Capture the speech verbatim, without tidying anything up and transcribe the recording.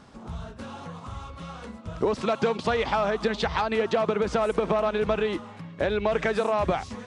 وصلت مصيحة هجن الشحانية جابر بن سالم بن فاران المري المركز الرابع.